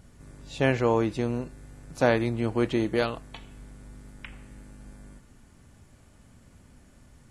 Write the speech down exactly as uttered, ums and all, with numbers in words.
先手已经在丁俊晖这一边了。